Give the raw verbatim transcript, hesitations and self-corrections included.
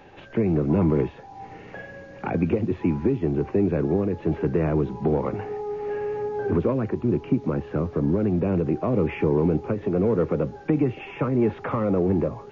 string of numbers, I began to see visions of things I'd wanted since the day I was born. It was all I could do to keep myself from running down to the auto showroom and placing an order for the biggest, shiniest car in the window.